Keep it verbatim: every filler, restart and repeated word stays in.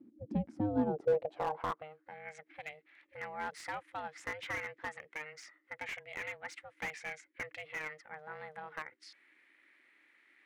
It takes so little to make a child happy that it is a pity, in a world so full of sunshine and pleasant things, that there should be only wistful faces, empty hands, or lonely little hearts.